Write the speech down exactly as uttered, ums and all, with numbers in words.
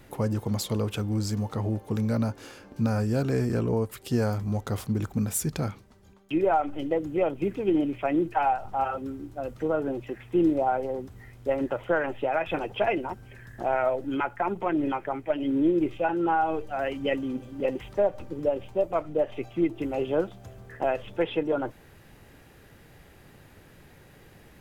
kwaje kwa masuala ya uchaguzi mwaka huu kulingana na yale yalofikia mwaka elfu mbili kumi na sita? Juu ya vitu vyenye vilifanyika um, twenty sixteen ya, ya interference ya Russia na China, uh, makampani makampani nyingi sana uh, yali yali step yali step up their security measures, uh, especially on a